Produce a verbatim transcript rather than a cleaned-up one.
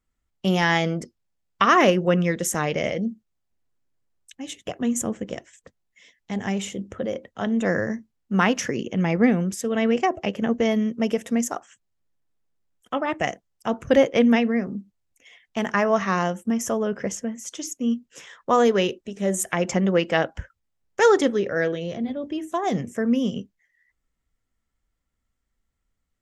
And I, one year, decided I should get myself a gift and I should put it under my tree in my room. So when I wake up, I can open my gift to myself. I'll wrap it. I'll put it in my room and I will have my solo Christmas, just me, while I wait, because I tend to wake up relatively early and it'll be fun for me.